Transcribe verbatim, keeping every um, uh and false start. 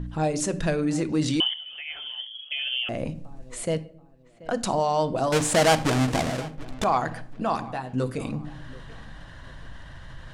I suppose it was you, said a tall, well-set-up young fellow, dark, not bad-looking.